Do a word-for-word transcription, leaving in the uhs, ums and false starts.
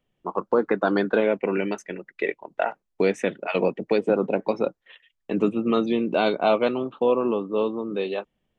mejor puede que también traiga problemas que no te quiere contar. Puede ser algo, te puede ser otra cosa. Entonces, más bien, ha- hagan un foro los dos donde ya